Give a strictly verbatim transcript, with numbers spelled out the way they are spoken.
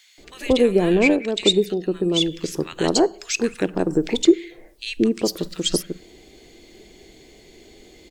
powiedziane, że po dziesięć złotych mamy się podkładać, puszkę farby kupić i po prostu